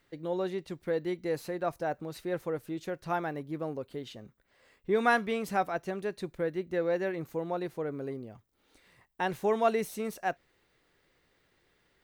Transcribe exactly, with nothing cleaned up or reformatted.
technology to predict the state of the atmosphere for a future time and a given location. Human beings have attempted to predict the weather informally for a millennia, and formally since at